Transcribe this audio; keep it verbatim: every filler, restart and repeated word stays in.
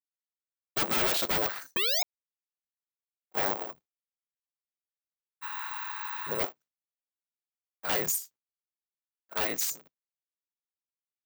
عايز عايز